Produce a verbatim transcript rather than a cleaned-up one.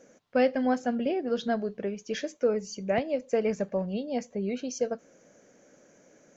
Поэтому Ассамблея должна будет провести шестое заседание в целях заполнения остающейся вакансии.